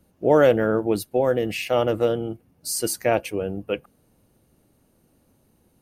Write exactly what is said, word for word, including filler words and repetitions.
Warrener was born in Shaunavon, Saskatchewan but